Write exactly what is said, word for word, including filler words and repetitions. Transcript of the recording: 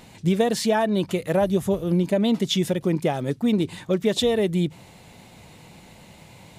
diversi anni che radiofonicamente ci frequentiamo, e quindi ho il piacere di